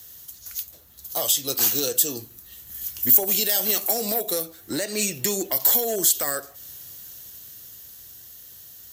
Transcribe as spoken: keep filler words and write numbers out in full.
Oh, she looking good too. Before we get out here on Mocha, let me do a cold start.